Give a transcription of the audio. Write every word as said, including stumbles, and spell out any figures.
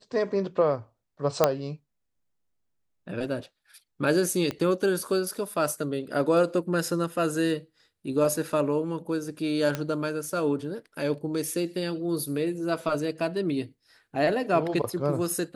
tempo ainda pra, pra sair, hein? É verdade. Mas assim, tem outras coisas que eu faço também. Agora eu tô começando a fazer, igual você falou, uma coisa que ajuda mais a saúde, né? Aí eu comecei tem alguns meses a fazer academia. Aí é legal, Ô, porque tipo, bacana. você